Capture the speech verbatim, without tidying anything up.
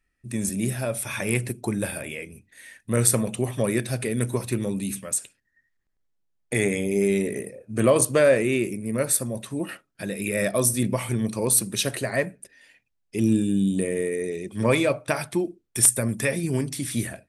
تنزليها في حياتك كلها يعني. مرسى مطروح ميتها كأنك رحتي المالديف مثلا. إيه بلس بقى ايه ان مرسى مطروح على إيه، قصدي البحر المتوسط بشكل عام، ال- الميه بتاعته تستمتعي وانتي فيها.